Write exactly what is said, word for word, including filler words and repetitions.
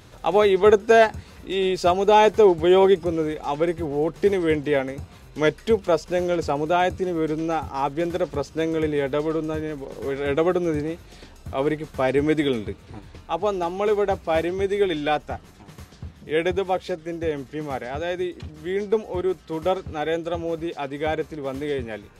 അപ്പോൾ ഇവിടുത്തെ ഈ സമുദായത്തെ ഉപയോഗിക്കുന്നത് അവർക്ക് വോട്ടിന് വേണ്ടിയാണ്. മറ്റു പ്രശ്നങ്ങൾ സമുദായത്തിന് വരുന്ന ആഭ്യന്തര പ്രശ്നങ്ങളിൽ ഇടപെടുന്നതിന് ഇടപെടുന്നതിന് അവർക്ക് പരിമിതികളുണ്ട്. അപ്പോൾ നമ്മളിവിടെ പരിമിതികളില്ലാത്ത ഇടതുപക്ഷത്തിൻ്റെ എം പിമാരെ, അതായത് വീണ്ടും ഒരു തുടർ നരേന്ദ്രമോദി അധികാരത്തിൽ വന്നു കഴിഞ്ഞാൽ